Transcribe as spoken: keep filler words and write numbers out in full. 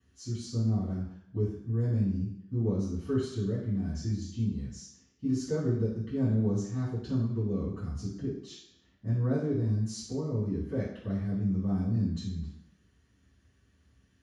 Sonata with Rimini, who was the first to recognize his genius. He discovered that the piano was half a tone below concert pitch, and rather than spoil the effect by having the violin tuned